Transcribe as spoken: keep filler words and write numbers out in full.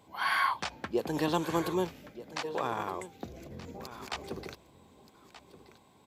Wow, dia tenggelam teman-teman. Dia tenggelam. Wow. Wow. Coba kita